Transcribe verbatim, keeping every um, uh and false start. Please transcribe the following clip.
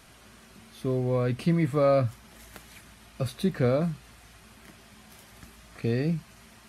So uh, it came with a, a sticker. Okay,